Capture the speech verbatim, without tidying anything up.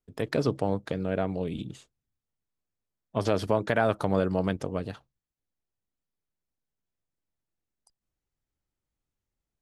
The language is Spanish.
Teca supongo que no era muy, o sea, supongo que era como del momento, vaya.